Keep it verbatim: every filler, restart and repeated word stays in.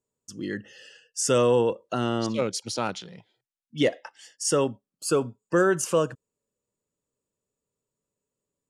It's weird. So, um, so it's misogyny. Yeah. So, so birds fuck